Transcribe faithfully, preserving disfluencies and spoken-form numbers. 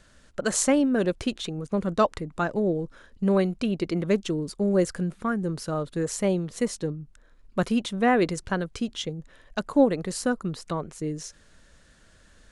But the same mode of teaching was not adopted by all, nor indeed did individuals always confine themselves to the same system, but each varied his plan of teaching according to circumstances.